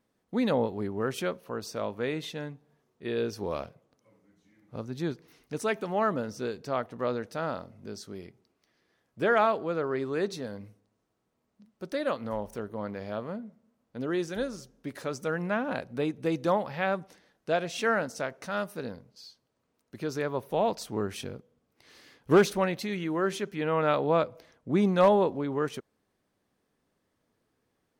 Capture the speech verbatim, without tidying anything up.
We know what we worship, for salvation is what? Of the Jews. It's like the Mormons that talked to Brother Tom this week. They're out with a religion, but they don't know if they're going to heaven. And the reason is because they're not. They, they don't have that assurance, that confidence, because they have a false worship. Verse twenty-two, you worship, you know not what. We know what we worship.